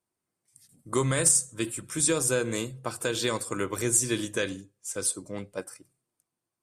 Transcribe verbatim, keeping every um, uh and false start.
Gomes vécut plusieurs années partagées entre le Brésil et l'Italie, sa seconde patrie.